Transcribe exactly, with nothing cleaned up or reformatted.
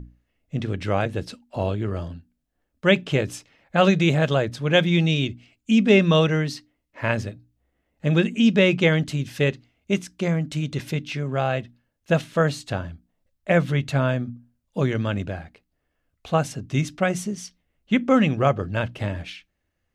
into a drive that's all your own. Brake kits, L E D headlights, whatever you need, eBay Motors has it. And with eBay Guaranteed Fit, it's guaranteed to fit your ride the first time, every time, or your money back. Plus, at these prices, you're burning rubber, not cash.